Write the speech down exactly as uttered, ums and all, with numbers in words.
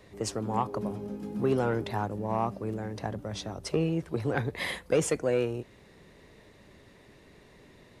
It's remarkable. We learned how to walk, we learned how to brush our teeth, we learned basically